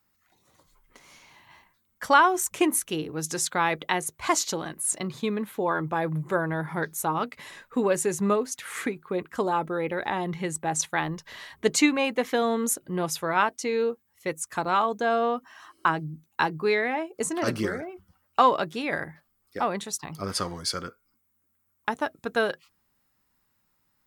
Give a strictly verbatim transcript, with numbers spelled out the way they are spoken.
Klaus Kinski was described as pestilence in human form by Werner Herzog, who was his most frequent collaborator and his best friend. The two made the films Nosferatu, Fitzcarraldo, Ag- Aguirre. Isn't it Aguirre? Aguirre? Oh, Aguirre. Yeah. Oh, interesting. Oh, that's how I've always said it. I thought, but the...